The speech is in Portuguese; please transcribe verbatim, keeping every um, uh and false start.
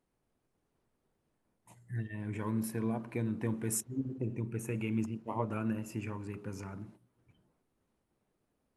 É, eu jogo no celular porque eu não tenho P C, né? Tem que ter um P C gamezinho pra rodar, né? Esses jogos aí pesados.